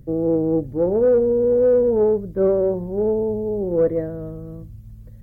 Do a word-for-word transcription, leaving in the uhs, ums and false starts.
Любов до горя